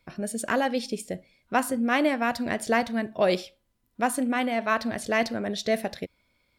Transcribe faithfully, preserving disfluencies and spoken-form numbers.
machen. Das ist das Allerwichtigste. Was sind meine Erwartungen als Leitung an euch? Was sind meine Erwartungen als Leitung an meine Stellvertreter?